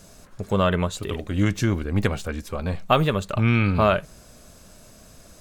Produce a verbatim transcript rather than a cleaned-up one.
行われまして、ちょっと僕 YouTube で見てました実はね。あ、見てました、うん、はい。